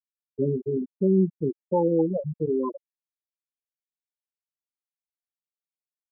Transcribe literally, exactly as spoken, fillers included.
when we change the soul of the world.